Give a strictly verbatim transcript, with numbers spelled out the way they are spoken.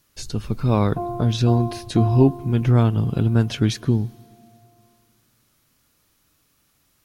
The rest of Akard are zoned to Hope Medrano Elementary School.